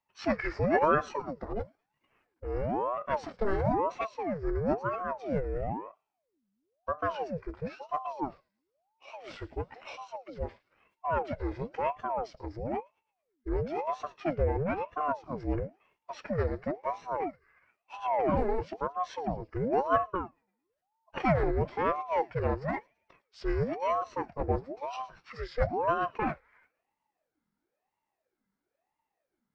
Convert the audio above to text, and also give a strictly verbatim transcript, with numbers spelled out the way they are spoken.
Ce qu'il faudrait, selon vous, un certain moment, c'est ce nouveau définitif. Après soixante-quatre soixante-dix-neuf. C'est quoi que c'est bizarre? On dit des auteurs qui laissent me voilà, et on dit de sortir de la mer qui laisse me voilà, parce que les retours passent. Je dis, non, non, c'est pas possible, les retours passent. Après, on va montrer la vidéo qu'il a vue, c'est évident, c'est un bon montage artificiel américain.